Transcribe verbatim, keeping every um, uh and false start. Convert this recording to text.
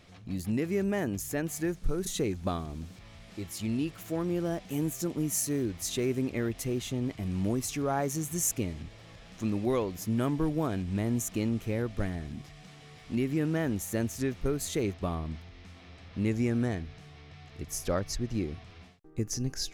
Use Nivea Men's Sensitive Post-Shave Balm. Its unique formula instantly soothes shaving irritation and moisturizes the skin from the world's number one men's skincare brand. Nivea Men's Sensitive Post-Shave Balm. Nivea Men. It starts with you. It's an extreme